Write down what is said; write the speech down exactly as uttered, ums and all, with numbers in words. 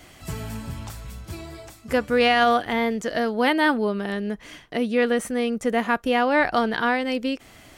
Gabrielle and uh, When a Woman. Uh, you're listening to the Happy Hour on R N A B.